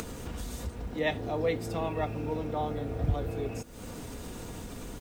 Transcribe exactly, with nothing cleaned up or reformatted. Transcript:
yeah, a week's time we're up in Wollongong, and, and hopefully it's